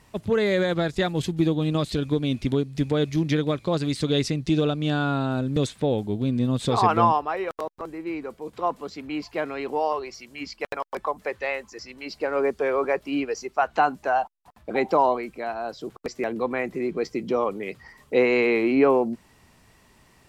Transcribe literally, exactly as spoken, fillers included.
Oppure partiamo subito con i nostri argomenti? Vuoi, ti puoi aggiungere qualcosa visto che hai sentito la mia, il mio sfogo? Quindi non so no, se no, vuoi... ma io lo condivido. Purtroppo si mischiano i ruoli, si mischiano le competenze, si mischiano le prerogative, si fa tanta retorica su questi argomenti di questi giorni. E io